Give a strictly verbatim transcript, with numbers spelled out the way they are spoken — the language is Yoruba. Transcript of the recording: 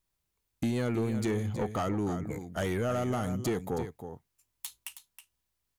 Iyán ló ń jẹ, ọkà lóògùn, àìrárá là ń jẹ̀kọ.